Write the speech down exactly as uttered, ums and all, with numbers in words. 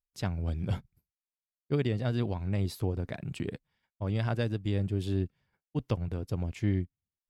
降温了，就有点像是往内缩的感觉哦，因为他在这边就是不懂得怎么去